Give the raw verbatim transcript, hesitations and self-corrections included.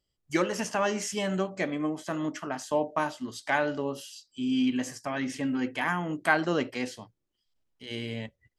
Yo les estaba diciendo que a mí me gustan mucho las sopas, los caldos, y les estaba diciendo de que, ah, un caldo de queso. Eh,